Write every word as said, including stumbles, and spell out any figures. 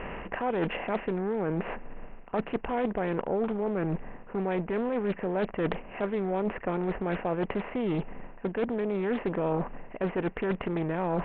cottage half in ruins, occupied by an old woman whom I dimly recollected having once gone with my father to see, a good many years ago, as it appeared to me now.